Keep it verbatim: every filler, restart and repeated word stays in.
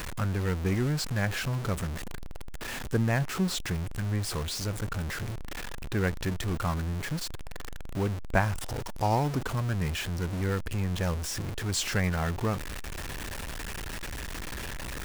under a vigorous national government, the natural strength and resources of the country, directed to a common interest, would baffle all the combinations of European jealousy to restrain our growth.